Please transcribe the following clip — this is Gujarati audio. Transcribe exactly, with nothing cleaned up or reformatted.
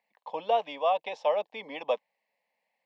ખુલ્લા દીવા કે સળગતી મીણબત્તી